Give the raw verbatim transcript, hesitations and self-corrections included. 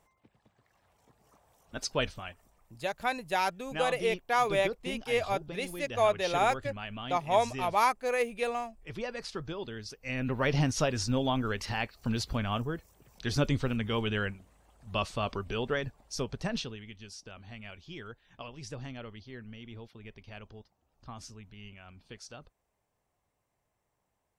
That's quite fine. जखन जादूगर एकटा व्यक्ति के अदृश्य क देलक त हम अवाक रहि गेलहुं. If we have extra builders and the right-hand side is no longer attacked from this point onward, there's nothing for them to go over there and buff up or build, right? So potentially we could just um, hang out here. Oh, at least they'll hang out over here and maybe hopefully get the catapult constantly being um, fixed up.